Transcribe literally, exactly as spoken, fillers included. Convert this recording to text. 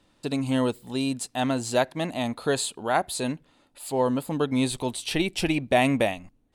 Sitting here with leads Emma Zekman and Chris Rapson for Mifflinburg Musical's Chitty Chitty Bang Bang.